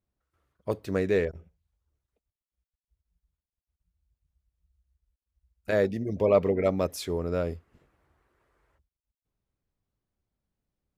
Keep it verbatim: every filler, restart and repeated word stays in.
Ottima idea. Eh, dimmi un po' la programmazione, dai.